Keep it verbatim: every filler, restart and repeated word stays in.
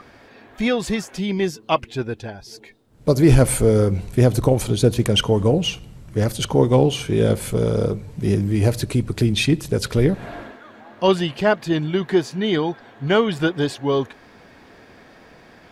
feels his team is up to the task. But we have uh, we have the confidence that we can score goals. We have to score goals. We have uh, we, we have to keep a clean sheet. That's clear. Aussie captain Lucas Neal knows that this World